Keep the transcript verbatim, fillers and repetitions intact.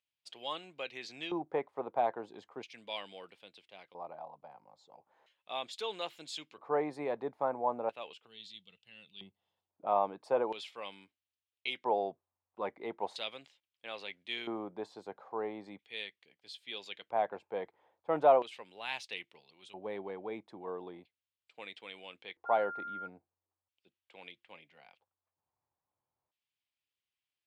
one, but his new pick for the Packers is Christian Barmore, defensive tackle out of Alabama. So, um, still nothing super crazy. I did find one that I thought was crazy, but apparently um, it said it was from April, like April seventh. And I was like, dude, this is a crazy pick. Like, this feels like a Packers pick. Turns out it was from last April. It was a way, way, way too early twenty twenty-one pick prior to even the twenty twenty draft.